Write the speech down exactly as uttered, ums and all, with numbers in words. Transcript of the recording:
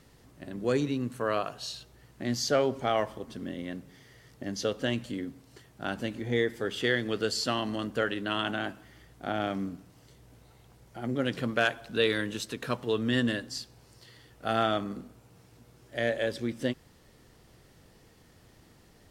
and waiting for us. And it's so powerful to me. And and so thank you. Uh, thank you, Harry, for sharing with us Psalm one thirty-nine. I, um, I'm going to come back there in just a couple of minutes um, as we think.